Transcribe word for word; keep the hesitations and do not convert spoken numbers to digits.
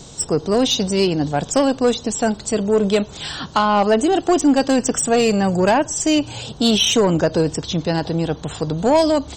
площади и на Дворцовой площади в Санкт-Петербурге. А Владимир Путин готовится к своей инаугурации, и еще он готовится к чемпионату мира по футболу.